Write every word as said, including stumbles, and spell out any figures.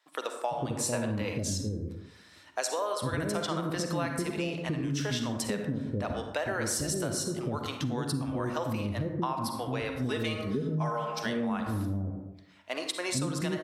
for the following seven days. As well as we're going to touch on a physical activity and a nutritional tip that will better assist us in working towards a more healthy and optimal way of living our own dream life. And each minisode is going to